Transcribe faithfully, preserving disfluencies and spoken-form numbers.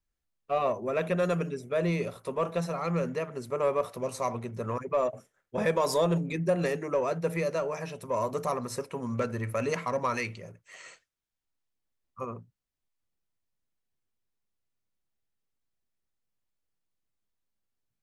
اه ولكن انا بالنسبه لي اختبار كاس العالم للانديه بالنسبه له هيبقى اختبار صعب جدا، وهيبقى وهيبقى ظالم جدا، لانه لو ادى فيه اداء وحش هتبقى قضيت على مسيرته من بدري، فليه؟ حرام عليك يعني. اه.